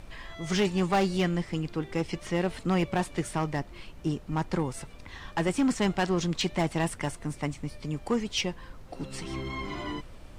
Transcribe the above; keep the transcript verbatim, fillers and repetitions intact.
в жизни военных, и не только офицеров, но и простых солдат и матросов. А затем мы с вами продолжим читать рассказ Константина Станюковича «Куцый».